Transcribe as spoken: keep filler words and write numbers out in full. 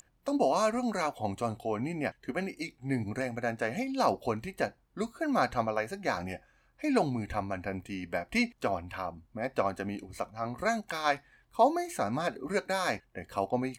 ต้องบอกว่าเรื่องราวของจอห์นโคนี่เนี่ยถือเป็นอีกหนึ่งแรงบันดาลใจให้เหล่าคนที่จะลุกขึ้นมาทำอะไรสักอย่างเนี่ยให้ลงมือทำมันทันทีแบบที่จอห์นทำแม้จอห์นจะมีอุปสรรคทางร่างกายเขาไม่สามารถเลือกได้แต่เขาก็ไม่